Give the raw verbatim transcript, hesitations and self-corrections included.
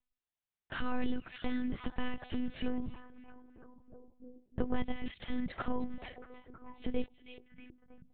Car looks down at the bags and flow. The weather has turned cold, so they